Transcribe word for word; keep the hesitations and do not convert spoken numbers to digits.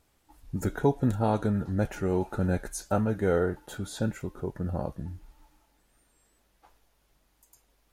The Copenhagen Metro connects Amager to central Copenhagen.